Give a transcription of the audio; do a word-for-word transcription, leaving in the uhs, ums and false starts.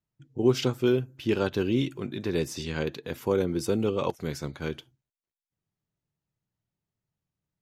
Rohstoffe, Piraterie und Internetsicherheit erfordern besondere Aufmerksamkeit.